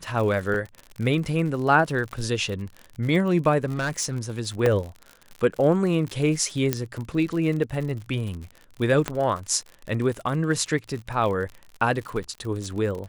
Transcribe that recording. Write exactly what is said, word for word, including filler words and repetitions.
however, maintained the latter position merely by the maxims of his will, but only in case he is a completely independent being, without wants, and with unrestricted power adequate to his will.